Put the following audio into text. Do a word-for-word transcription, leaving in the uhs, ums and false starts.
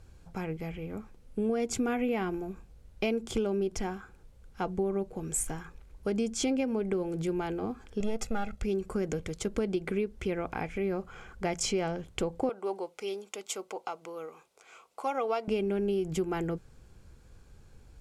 apar gariyo. Ng'wech mar yamo en kilomita aboro kuom saa. Odiechienge modong' jumano, liet mar piny koidho to chopo digri piero ariyo gachiel to koduogo piny to chopo aboro. Koro wageno ni jumano